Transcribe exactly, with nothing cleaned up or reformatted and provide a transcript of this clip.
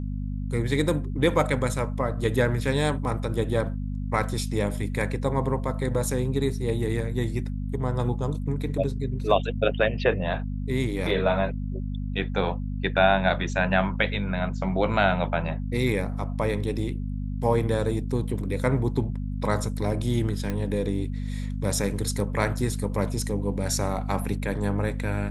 Gak bisa kita dia pakai bahasa jajah misalnya mantan jajah Prancis di Afrika, kita ngobrol pakai bahasa Inggris ya ya ya ya gitu, cuma ngangguk-ngangguk mungkin kita segitu. Lost in translation ya. Iya. Kehilangan itu, kita nggak bisa nyampein dengan sempurna anggapannya. Iya, apa yang jadi poin dari itu cuma dia kan butuh translate lagi misalnya dari bahasa Inggris ke Prancis, ke Prancis ke bahasa Afrikanya mereka.